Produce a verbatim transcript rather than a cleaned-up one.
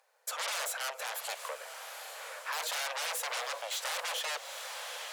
از هم تفکیک کنه. هر چند انواع صداقات بیشتر باشه